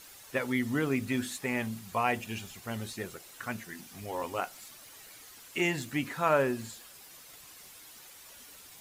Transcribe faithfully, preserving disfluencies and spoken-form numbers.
that we really do stand by judicial supremacy as a country, more or less, is because